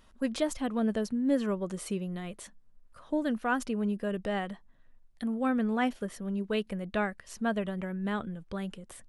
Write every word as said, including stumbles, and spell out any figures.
We've just had one of those miserable deceiving nights. Cold and frosty when you go to bed, and warm and lifeless when you wake in the dark, smothered under a mountain of blankets.